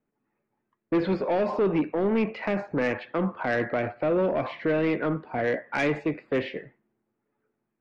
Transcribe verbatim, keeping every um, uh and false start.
This was also the only Test match umpired by fellow Australian umpire Isaac Fisher.